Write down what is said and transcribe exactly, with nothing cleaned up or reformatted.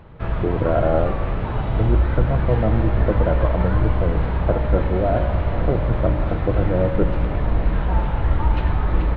które przynoszą nam nic dobrego, one nie są wcale złe, są tylko przetworzenia etyczne.